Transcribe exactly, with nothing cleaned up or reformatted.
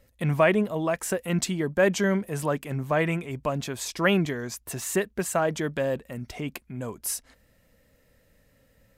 Inviting Alexa into your bedroom is like inviting a bunch of strangers to sit beside your bed and take notes.